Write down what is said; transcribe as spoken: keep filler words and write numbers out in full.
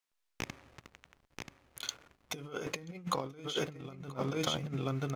They were attending college in London at the time.